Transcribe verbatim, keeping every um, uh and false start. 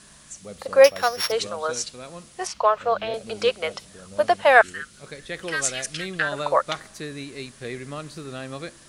A great conversationalist. This scornful and indignant with the pair of them. Okay, check all of that out. Meanwhile, though, back to the E P. Remind us of the name of it.